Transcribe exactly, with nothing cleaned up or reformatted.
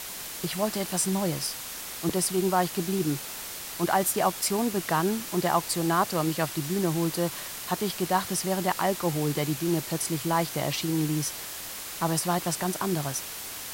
Ich wollte etwas Neues und deswegen war ich geblieben. Und als die Auktion begann und der Auktionator mich auf die Bühne holte, hatte ich gedacht, es wäre der Alkohol, der die Dinge plötzlich leichter erschienen ließ. Aber es war etwas ganz anderes.